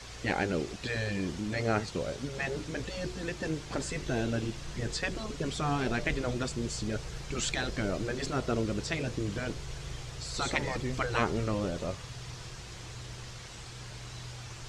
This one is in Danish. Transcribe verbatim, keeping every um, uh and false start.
Ja, I know. Det er en længere historie. Men, men det, det er lidt den princip, der er, når de bliver tæppet, jamen så er der ikke rigtig nogen, der sådan siger, du skal gøre. Men lige snart der er nogen, der betaler din løn, så, så kan de forlange noget af dig.